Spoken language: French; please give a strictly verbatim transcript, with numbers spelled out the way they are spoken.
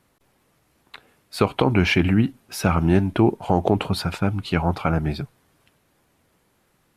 Sortant de chez lui, Sarmiento rencontre sa femme qui rentre à la maison.